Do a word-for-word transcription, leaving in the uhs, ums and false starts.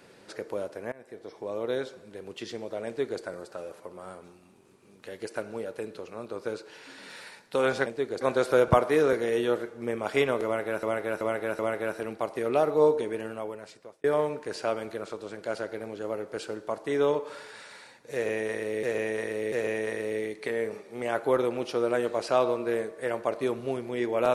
que pueda tener ciertos jugadores de muchísimo talento y que están en un estado de forma que hay que estar muy atentos, ¿no? Entonces, todo en ese contexto de partido, de que ellos me imagino que van a querer, van a querer, van a querer, van a querer hacer un partido largo, que vienen en una buena situación, que saben que nosotros en casa queremos llevar el peso del partido. Eh, eh, eh, que me acuerdo mucho del año pasado, donde era un partido muy, muy igualado.